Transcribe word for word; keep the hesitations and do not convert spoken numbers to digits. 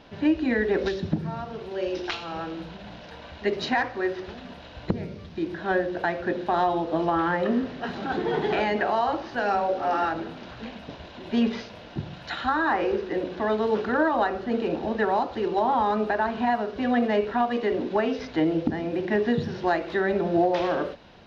Figured it was probably, um, the Czech was picked because I could follow the line. And also, um, these ties, and for a little girl, I'm thinking, oh, they're awfully long, but I have a feeling they probably didn't waste anything because this is like during the war.